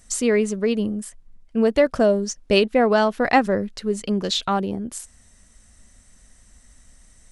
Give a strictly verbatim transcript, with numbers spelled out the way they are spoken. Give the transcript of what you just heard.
series of readings, and with their close bade farewell forever to his English audience.